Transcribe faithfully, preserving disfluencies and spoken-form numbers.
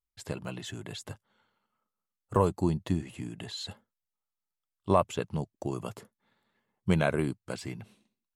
järjestelmällisyydestä. Roikuin tyhjyydessä. Lapset nukkuivat. Minä ryyppäsin.